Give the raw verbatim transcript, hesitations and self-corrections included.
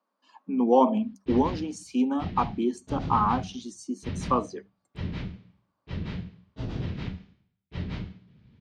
No homem, o anjo ensina à besta a arte de se satisfazer.